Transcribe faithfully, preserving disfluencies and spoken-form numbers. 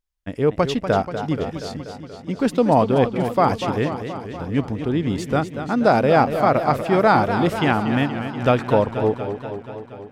e opacità diversi. In questo modo è più facile, dal mio punto di vista, andare a far affiorare le fiamme dal corpo.